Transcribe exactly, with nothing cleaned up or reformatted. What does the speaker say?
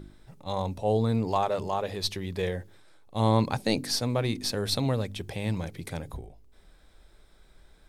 Um, Poland, a lot of lot of history there. Um, I think somebody or somewhere like Japan might be kind of cool.